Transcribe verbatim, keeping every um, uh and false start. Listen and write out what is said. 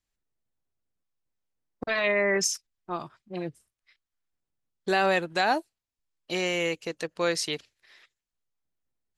Pues, oh, eh, la verdad, eh, ¿qué te puedo decir?